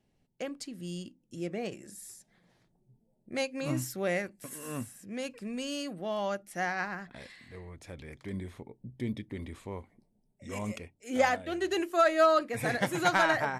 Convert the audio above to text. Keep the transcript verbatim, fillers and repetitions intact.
M T V Yebez. Make me mm. sweat, mm. make me water. The water there, twenty twenty-four. Yonke. Yeah, twenty twenty-four yonke.